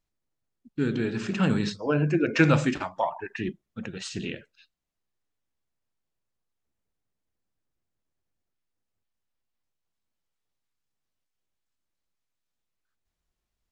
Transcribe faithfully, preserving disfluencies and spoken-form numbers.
对对对，非常有意思，我感觉这个真的非常棒，这这一这个系列。